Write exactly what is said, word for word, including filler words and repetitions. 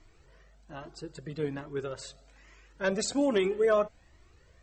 uh, to, to be doing that with us. And this morning we are